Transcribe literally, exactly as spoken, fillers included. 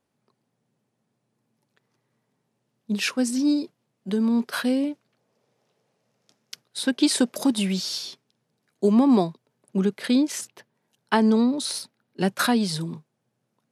Il choisit de montrer ce qui se produit au moment où le Christ annonce la trahison